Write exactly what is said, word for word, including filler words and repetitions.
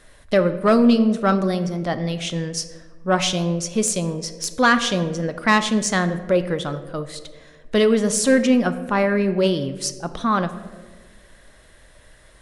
There were groanings, rumblings, and detonations, rushings, hissings, splashings, and the crashing sound of breakers on the coast. But it was the surging of fiery waves upon a